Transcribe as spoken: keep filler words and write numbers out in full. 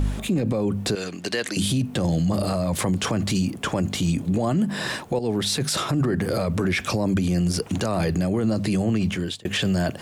Talking about uh, the deadly heat dome uh, from twenty twenty-one, well over six hundred uh, British Columbians died. Now, we're not the only jurisdiction that